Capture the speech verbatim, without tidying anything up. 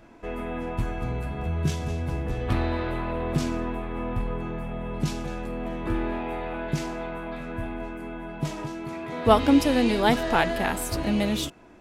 Welcome to the New Life Podcast, a ministry